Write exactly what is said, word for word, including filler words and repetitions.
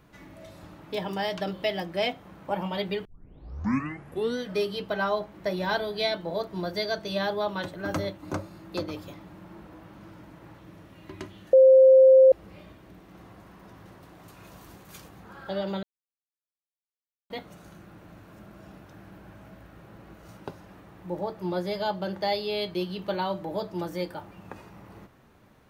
ये हमारे दम पे लग गए और हमारे बिल्कुल देगी पुलाव तैयार हो गया है। बहुत मज़े का तैयार हुआ माशाल्लाह से। ये देखें, अब हमारा बहुत मज़े का बनता है ये देगी पुलाव, बहुत मज़े का।